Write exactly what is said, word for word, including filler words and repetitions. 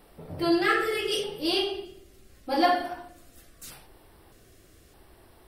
तुलना करें कि एक मतलब